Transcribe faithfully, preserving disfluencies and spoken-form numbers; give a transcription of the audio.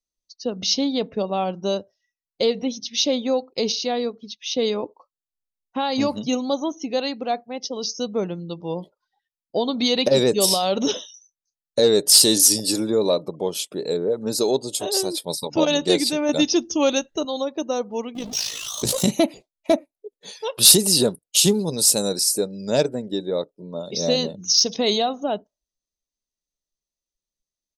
bir şey yapıyorlardı. Evde hiçbir şey yok, eşya yok, hiçbir şey yok. Ha Hı yok, hı. Yılmaz'ın sigarayı bırakmaya çalıştığı bölümdü bu. Onu bir yere Evet. kilitliyorlardı. Evet, şey zincirliyorlardı boş bir eve. Mesela o da çok Evet. saçma sapandı Tuvalete gidemediği gerçekten. için tuvaletten ona kadar boru getiriyor. Bir şey diyeceğim. Kim bunun senaristi ya? Nereden geliyor aklına İşte, yani? işte Feyyaz zaten.